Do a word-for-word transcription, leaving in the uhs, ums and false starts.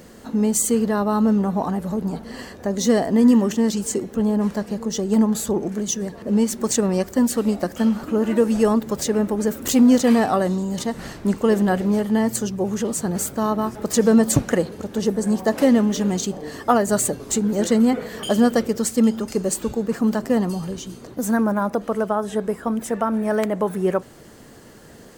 My si jich dáváme mnoho a nevhodně, takže není možné říct si úplně jenom tak, jako že jenom sůl ubližuje. My potřebujeme jak ten sodný, tak ten chloridový jod, potřebujeme pouze v přiměřené ale míře, nikoli v nadměrné, což bohužel se nestává. Potřebujeme cukry, protože bez nich také nemůžeme žít, ale zase přiměřeně a znamená tak je to s těmi tuky, bez tuků bychom také nemohli žít. Znamená to podle vás, že bychom třeba měli nebo výrob